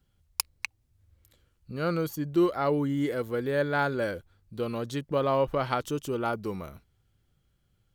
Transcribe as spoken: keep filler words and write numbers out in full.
Nyɔnu si do awu ɣi evelia la le dɔnɔdzikpɔlawo ƒe hatsotso la dome.